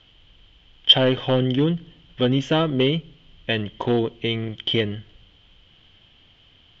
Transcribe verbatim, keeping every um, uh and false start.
Chai Hon Yoong, Vanessa Mae and Koh Eng Kian